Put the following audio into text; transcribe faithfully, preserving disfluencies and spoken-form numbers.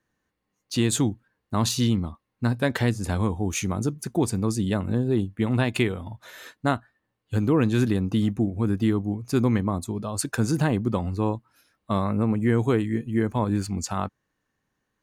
接触，然后吸引嘛，那但开始才会有后续嘛，这这过程都是一样的，所以不用太 care 哦。那很多人就是连第一步或者第二步这都没办法做到，是可是他也不懂说，呃，那么约会约约炮就是什么差别。